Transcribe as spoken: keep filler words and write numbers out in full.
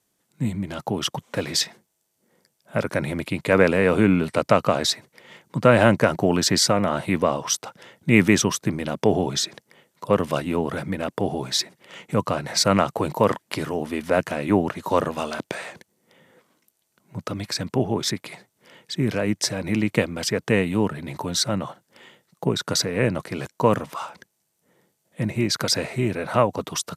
Niin minä kuiskuttelisin. Härkänhiemikin kävelee jo hyllyltä takaisin, mutta ei hänkään kuulisi sanaa hivausta. Niin visusti minä puhuisin. Korvan juureen minä puhuisin. Jokainen sana kuin korkkiruuvin väkä juuri korvaläpeen. Mutta miksen puhuisikin? Siirrä itseäni likemmäs ja tee juuri niin kuin sanon. Kuiskase Eenokille korvaan. En hiiskase hiiren haukotusta